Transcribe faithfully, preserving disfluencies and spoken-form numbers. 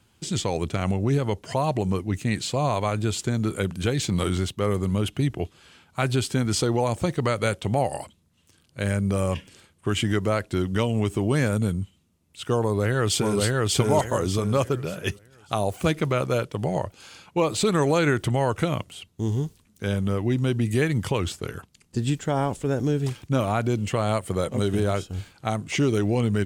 business all the time. When we have a problem that we can't solve, I just tend to, Jason knows this better than most people, I just tend to say, well, I'll think about that tomorrow. And, uh, of course, you go back to Going with the Wind, and Scarlett O'Hara says, O'Hara says tomorrow is another day. I'll think about that tomorrow. Well, sooner or later, tomorrow comes. Mm-hmm. And uh, we may be getting close there. Did you try out for that movie? No, I didn't try out for that okay, movie. I, I'm sure they wanted me